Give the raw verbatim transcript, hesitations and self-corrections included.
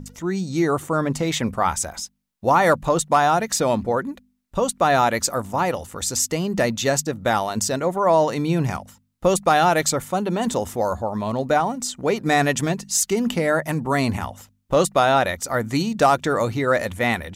three-year fermentation process. Why are postbiotics so important? Postbiotics are vital for sustained digestive balance and overall immune health. Postbiotics are fundamental for hormonal balance, weight management, skin care, and brain health. Postbiotics are the Doctor Ohhira advantage